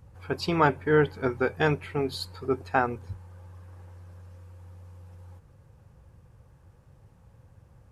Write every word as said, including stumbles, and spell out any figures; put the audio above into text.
Fatima appeared at the entrance to the tent.